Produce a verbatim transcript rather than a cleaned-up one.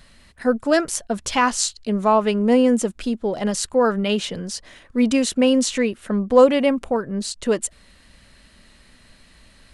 Her glimpse of tasks involving millions of people and a score of nations reduced Main Street from bloated importance to its